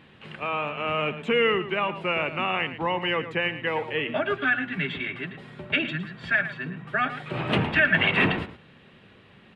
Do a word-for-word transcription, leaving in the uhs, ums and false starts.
Uh, uh, two Delta nine Romeo Tango eight. Autopilot initiated. Agent Samson Brock terminated.